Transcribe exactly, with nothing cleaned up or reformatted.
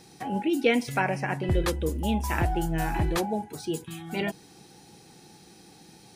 ingredients para sa ating lulutuin sa ating uh, adobong pusit. Meron